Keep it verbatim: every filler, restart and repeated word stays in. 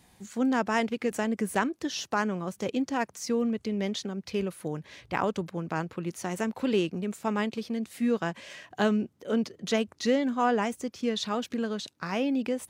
wunderbar entwickelt seine gesamte Spannung aus der Interaktion mit den Menschen am Telefon, der Autobahnpolizei, seinem Kollegen, dem vermeintlichen Entführer. Und Jake Gyllenhaal leistet hier schauspielerisch einiges.